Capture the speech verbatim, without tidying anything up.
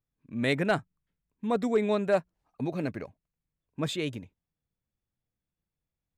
ꯃꯦꯘꯅꯥ, ꯃꯗꯨ ꯑꯩꯉꯣꯟꯗ ꯑꯃꯨꯛ ꯍꯟꯅ ꯄꯤꯔꯛꯑꯣ꯫ ꯃꯁꯤ ꯑꯩꯒꯤꯅꯤ!